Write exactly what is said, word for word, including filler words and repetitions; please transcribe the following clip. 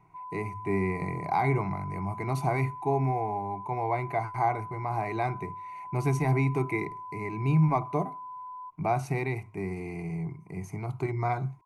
este, Iron Man, digamos que no sabes cómo, cómo va a encajar después más adelante. No sé si has visto que el mismo actor va a ser, este, eh, si no estoy mal.